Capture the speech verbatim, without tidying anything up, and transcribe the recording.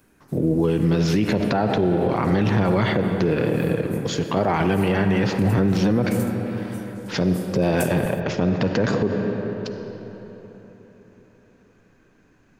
والمزيكا بتاعته عاملها واحد موسيقار عالمي يعني اسمه هانز زيمر. فانت فانت تاخد